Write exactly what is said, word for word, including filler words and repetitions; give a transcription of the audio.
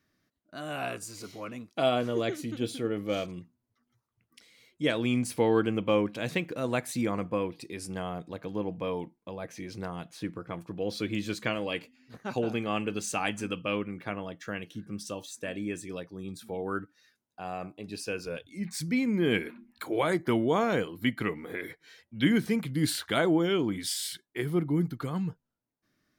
Uh, it's disappointing. Uh, and Alexei just sort of, um, yeah, leans forward in the boat. I think Alexei on a boat is not, like a little boat, Alexei is not super comfortable. So he's just kind of like holding on to the sides of the boat and kind of like trying to keep himself steady as he like leans forward. Um, and just says, uh, it's been uh, quite a while, Vikram. Uh, do you think this sky whale is ever going to come?